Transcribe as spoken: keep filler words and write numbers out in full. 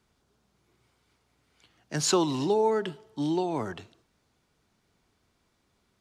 And so, Lord, Lord,